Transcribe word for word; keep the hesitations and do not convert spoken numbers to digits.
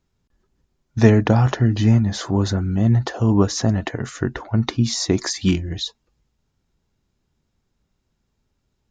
Their daughter Janice was a Manitoba senator for twenty-six years.